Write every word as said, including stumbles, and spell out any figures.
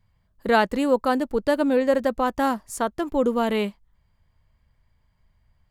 ராத்திரி உட்கார்ந்து புத்தகம் எழுதுறத பாத்தா சத்தம் போடுவாரே.